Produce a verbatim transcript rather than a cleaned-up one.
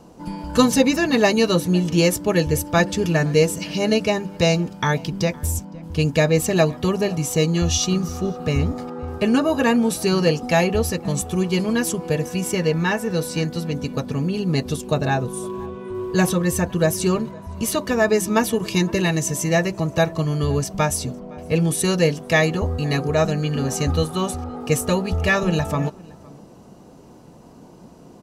Concebido en el año dos mil diez por el despacho irlandés Heneghan Peng Architects, que encabeza el autor del diseño Shin Fu Peng, el nuevo Gran Museo del Cairo se construye en una superficie de más de doscientos veinticuatro mil metros cuadrados. La sobresaturación hizo cada vez más urgente la necesidad de contar con un nuevo espacio. El Museo del Cairo, inaugurado en mil novecientos dos, que está ubicado en la famosa